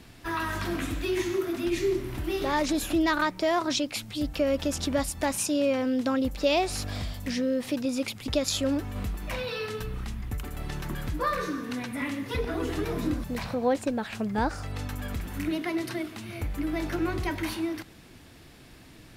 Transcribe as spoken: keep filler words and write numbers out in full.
Ah, attendu des jours et des jours. Mais... Bah, je suis narrateur, j'explique euh, qu'est-ce qui va se passer euh, dans les pièces. Je fais des explications. Bonjour, madame. Quel bonjour. Notre rôle, c'est marchand de bar. Vous voulez pas notre nouvelle commande Cappuccino?